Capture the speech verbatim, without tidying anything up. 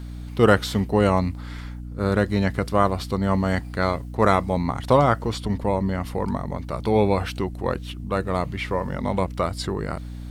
törekszünk olyan regényeket választani, amelyekkel korábban már találkoztunk valamilyen formában, tehát olvastuk, vagy legalábbis valamilyen adaptációját